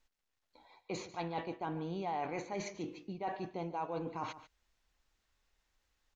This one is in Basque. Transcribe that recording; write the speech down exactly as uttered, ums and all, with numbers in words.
Ezpainak eta mihia erre zaizkit irakiten dagoen kafea.